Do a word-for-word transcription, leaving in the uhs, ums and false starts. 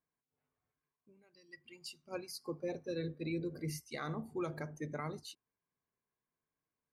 Una delle principali scoperte del periodo cristiano fu la cattedrale civica.